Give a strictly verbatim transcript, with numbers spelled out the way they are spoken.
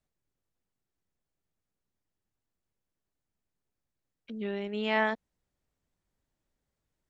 Yo tenía,